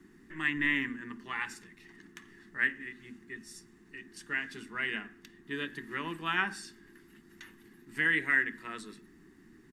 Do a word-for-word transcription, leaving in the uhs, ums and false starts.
my name in the plastic, right? It, it's, it scratches right out. Do that to Gorilla Glass, very hard to cause a